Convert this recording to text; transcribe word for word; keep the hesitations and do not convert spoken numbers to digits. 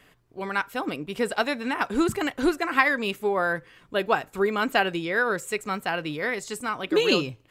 when we're not filming, because other than that, who's gonna who's gonna hire me for like what three months out of the year or six months out of the year? It's just not like a me. real